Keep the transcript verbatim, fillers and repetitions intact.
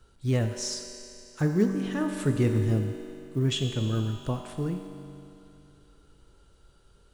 Yes, I really have forgiven him, Grushenka murmured thoughtfully.